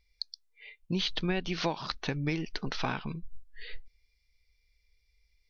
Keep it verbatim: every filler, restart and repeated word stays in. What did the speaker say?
nicht mehr die Worte mild und warm,